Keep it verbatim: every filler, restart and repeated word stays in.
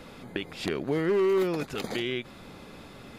Makes your world, it's a big